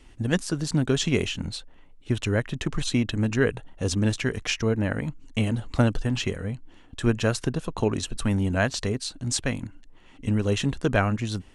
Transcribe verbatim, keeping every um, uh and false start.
In the midst of these negotiations, he was directed to proceed to Madrid as Minister Extraordinary and Plenipotentiary to adjust the difficulties between the United States and Spain in relation to the boundaries of